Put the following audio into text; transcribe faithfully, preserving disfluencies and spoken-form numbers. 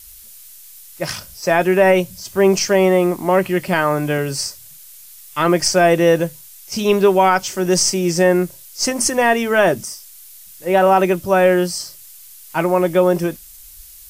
Saturday, spring training, mark your calendars. I'm excited. Team to watch for this season, Cincinnati Reds. They got a lot of good players. I don't want to go into it